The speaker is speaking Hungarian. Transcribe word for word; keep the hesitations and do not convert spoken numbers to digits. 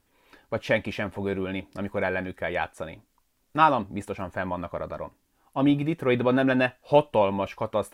Vagy senki sem fog örülni, amikor ellenük kell játszani. Nálam biztosan fenn vannak a radaron. Amíg Detroitban nem lenne hatalmas katasztrófa,